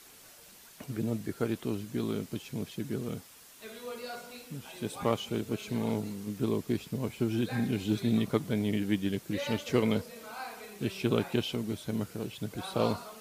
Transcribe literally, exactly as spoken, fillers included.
Бинод Бихари тоже белые, почему все белые? Все спрашивали, почему белого Кришну вообще в жизни, в жизни никогда не видели. Кришна черный. И Шрила Кешав Госвами Махарадж написал,